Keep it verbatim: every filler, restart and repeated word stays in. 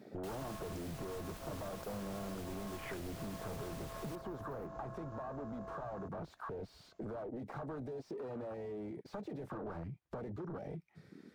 rant that he did about going on in the industry that he covered. This was great. I think Bob would be proud of us, Chris, that we covered this in a such a different way, but a good way.